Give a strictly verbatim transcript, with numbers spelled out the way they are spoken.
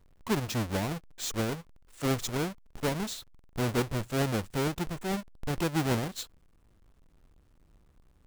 Couldn't you lie, swear, forswear, promise, or then perform or fail to perform, like everyone else?